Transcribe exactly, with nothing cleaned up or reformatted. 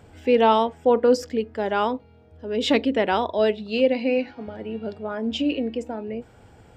फिर आओ, photos click कराओ हमेशा की तरह। और ये रहे हमारी भगवान जी, इनके सामने